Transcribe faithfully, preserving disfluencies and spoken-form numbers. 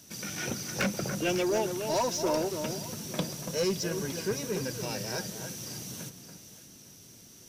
Then the rope also aids in retrieving the kayak